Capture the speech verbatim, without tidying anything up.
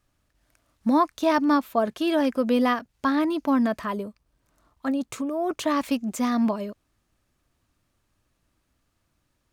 म क्याबमा फर्किरहेको बेला पानी पर्न थाल्यो अनि ठुलो ट्राफिक जाम भयो।